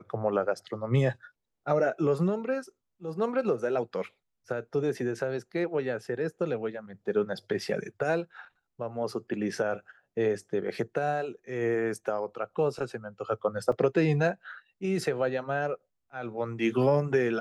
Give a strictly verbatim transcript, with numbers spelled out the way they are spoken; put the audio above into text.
como la gastronomía. Ahora, los nombres, los nombres los da el autor. O sea, tú decides, ¿sabes qué? Voy a hacer esto, le voy a meter una especia de tal, vamos a utilizar este vegetal, esta otra cosa, se me antoja con esta proteína, y se va a llamar albondigón de la